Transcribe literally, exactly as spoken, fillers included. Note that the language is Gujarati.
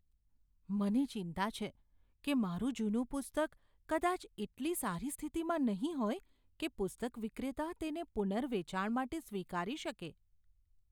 મને ચિંતા છે કે મારું જૂનું પુસ્તક કદાચ એટલી સારી સ્થિતિમાં નહીં હોય કે પુસ્તક વિક્રેતા તેને પુનર્વેચાણ માટે સ્વીકારી શકે.